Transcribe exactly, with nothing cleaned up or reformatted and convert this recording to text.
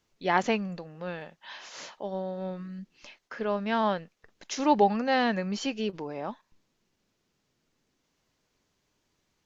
야생동물. 어, 음, 그러면 주로 먹는 음식이 뭐예요?